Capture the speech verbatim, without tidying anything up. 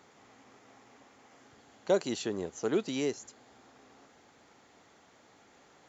как еще нет салют есть